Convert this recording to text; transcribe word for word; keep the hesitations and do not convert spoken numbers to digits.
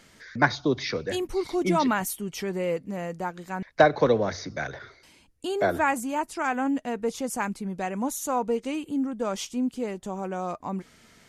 مسدود شده. این پول کجا این... مسدود شده دقیقاً؟ در کرواسی. بله. این بله. وضعیت رو الان به چه سمتی میبره؟ ما سابقه این رو داشتیم که تا حالا آمریکا